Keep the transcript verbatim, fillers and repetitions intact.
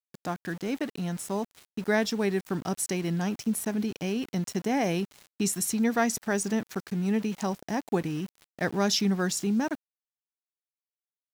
Doctor David Ansel. He graduated from Upstate in nineteen seventy-eight, and today he's the Senior Vice President for Community Health Equity at Rush University Medical.